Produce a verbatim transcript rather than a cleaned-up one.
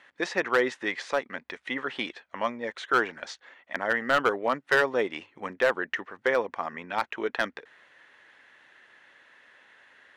This had raised the excitement to fever heat among the excursionists, and I remember one fair lady who endeavored to prevail upon me not to attempt it.